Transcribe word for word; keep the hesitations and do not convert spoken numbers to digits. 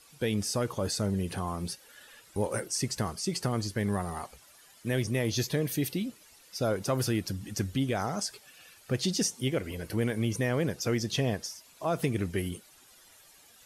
been so close so many times. Well, six times. Six times he's been runner-up. Now he's now he's just turned fifty, so it's obviously it's a it's a big ask, but you just you got to be in it to win it, and he's now in it, so he's a chance. I think it'll be